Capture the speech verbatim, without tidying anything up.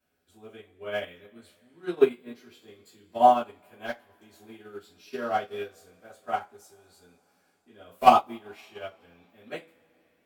living way. And it was really interesting to bond and connect with these leaders and share ideas and best practices and, you know, thought leadership and, and make